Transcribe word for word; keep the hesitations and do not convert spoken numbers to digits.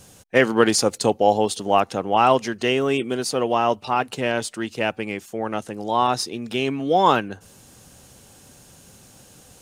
Hey everybody, Seth Topol, host of Locked On Wild, your daily Minnesota Wild podcast, recapping a four nothing loss in Game one